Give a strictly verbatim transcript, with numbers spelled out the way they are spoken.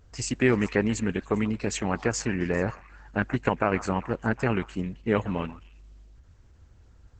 participer aux mécanismes de communication intercellulaire, impliquant par exemple interleukines et hormones.